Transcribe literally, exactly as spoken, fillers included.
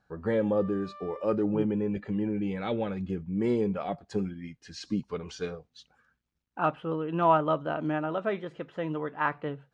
or grandmothers or other women in the community. And I want to give men the opportunity to speak for themselves. Absolutely. No, I love that, man. I love how you just kept saying the word active.